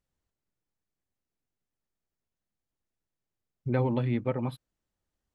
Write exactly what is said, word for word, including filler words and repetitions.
لا والله بره مصر.